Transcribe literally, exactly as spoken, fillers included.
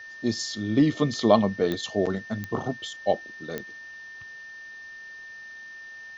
is levenslange bijscholing en beroepsopleiding.